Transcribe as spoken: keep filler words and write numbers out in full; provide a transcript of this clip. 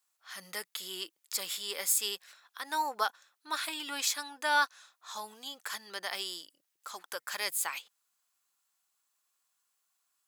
ꯍꯟꯗꯛꯀꯤ ꯆꯍꯤ ꯑꯁꯤ ꯑꯅꯧꯕ ꯃꯍꯩꯂꯣꯏꯁꯪꯗ ꯍꯧꯅꯤ ꯈꯟꯕꯗ ꯑꯩ ꯈꯧꯇꯛ ꯈꯔ ꯆꯥꯏ꯫